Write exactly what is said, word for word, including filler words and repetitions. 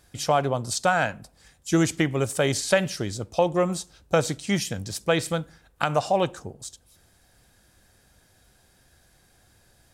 We try to understand. Jewish people have faced centuries of pogroms, persecution, displacement, and the Holocaust.